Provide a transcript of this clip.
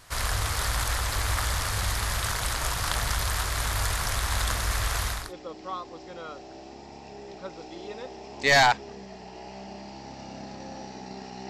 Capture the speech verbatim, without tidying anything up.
If the prop was gonna, because the V in it? Yeah.